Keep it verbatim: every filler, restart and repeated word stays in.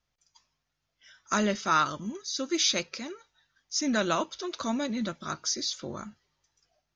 Alle Farben sowie Schecken sind erlaubt und kommen in der Praxis vor.